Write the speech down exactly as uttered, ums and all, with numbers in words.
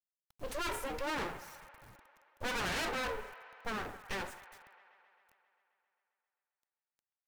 It was the girls. What happened? Tom asked.